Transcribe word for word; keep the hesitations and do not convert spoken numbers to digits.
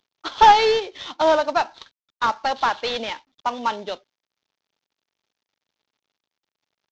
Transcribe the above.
เฮ้ยเออแล้วก็แบบ after party เนี่ย ต้องมันหยด